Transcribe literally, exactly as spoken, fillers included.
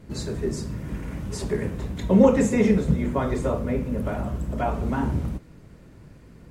of his spirit. And what decisions do you find yourself making about about the man?